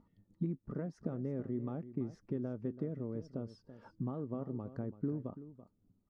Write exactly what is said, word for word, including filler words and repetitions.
Li preskaŭ ne rimarkis, ke la vetero estas malvarma kaj pluva.